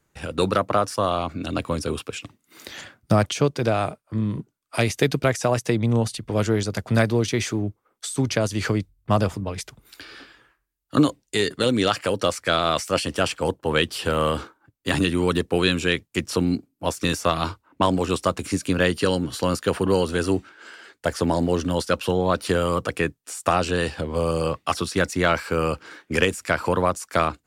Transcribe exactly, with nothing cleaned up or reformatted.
dobrá práca a nakoniec aj úspešná. No a čo teda aj z tejto praxe, ale aj z tej minulosti považuješ za takú najdôležitejšiu súčasť výchovy mladého futbalistu? No, je veľmi ľahká otázka a strašne ťažká odpoveď. Ja hneď v úvode poviem, že keď som vlastne sa mal možnosť stať technickým riaditeľom Slovenského futbalového zväzu, tak som mal možnosť absolvovať také stáže v asociáciách Grécka, Chorvátska,